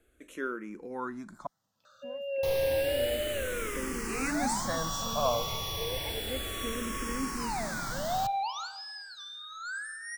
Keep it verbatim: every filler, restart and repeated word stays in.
security, or you could call it in the sense of